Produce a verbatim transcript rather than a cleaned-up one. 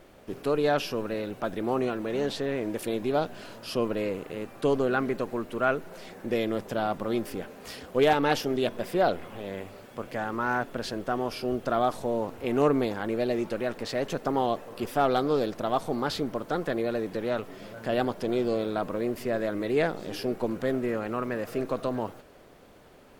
Victoria, sobre el patrimonio almeriense, en definitiva, sobre eh, todo el ámbito cultural de nuestra provincia. Hoy además es un día especial, eh, porque además presentamos un trabajo enorme a nivel editorial que se ha hecho. Estamos quizá hablando del trabajo más importante a nivel editorial que hayamos tenido en la provincia de Almería. Es un compendio enorme de cinco tomos